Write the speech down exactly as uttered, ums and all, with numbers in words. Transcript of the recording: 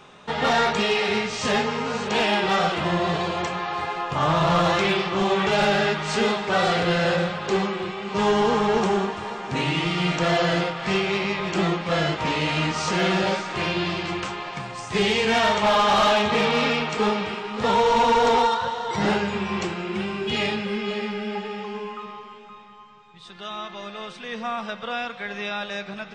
സ്ഥിരമായി നിൽക്കുന്നു വിശുദ്ധ പൗലോസ് ശ്ലീഹ ഹെബ്രായർക്ക് എഴുതിയ ലേഖനത്തിൽ